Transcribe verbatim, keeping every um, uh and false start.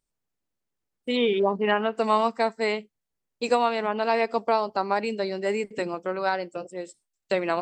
Sí, y al final nos tomamos café. Y como mi hermano le había comprado un tamarindo y un dedito en otro lugar, entonces terminamos